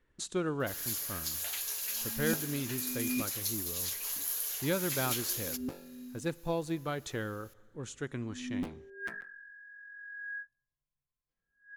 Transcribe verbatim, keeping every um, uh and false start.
One stood erect and firm, prepared to meet his fate like a hero. The other bowed his head, as if palsied by terror or stricken with shame.